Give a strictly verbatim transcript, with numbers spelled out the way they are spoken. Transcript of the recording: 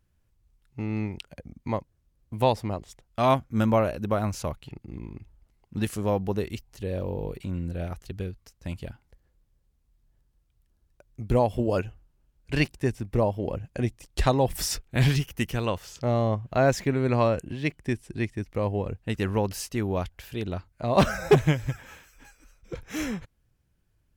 Mm, ma- vad som helst. Ja, men bara, det är bara en sak. Mm. Det får vara både yttre och inre attribut, tänker jag. Bra hår. Riktigt bra hår. En riktig kalofs. En riktig kalofs. Ja, jag skulle vilja ha riktigt, riktigt bra hår. Riktigt Rod Stewart-frilla. Ja.